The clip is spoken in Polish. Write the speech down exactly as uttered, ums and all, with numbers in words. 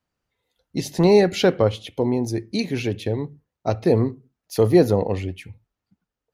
Istnieje przepaść pomiędzy ich życiem a tym, co wiedzą o życiu